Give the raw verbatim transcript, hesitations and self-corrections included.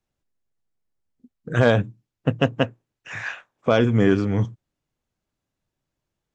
É, faz mesmo.